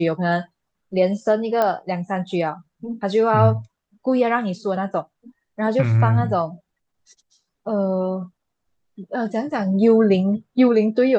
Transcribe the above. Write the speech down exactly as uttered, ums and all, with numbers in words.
有可能连升一个两三局啊，他就要故意要让你输的那种，然后就放那种、嗯、呃呃讲讲幽灵幽灵队友